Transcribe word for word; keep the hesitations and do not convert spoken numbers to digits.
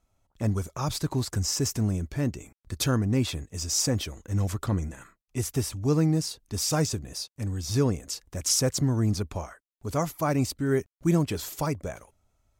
And with obstacles consistently impending, determination is essential in overcoming them. It's this willingness, decisiveness, and resilience that sets Marines apart. With our fighting spirit, we don't just fight battles.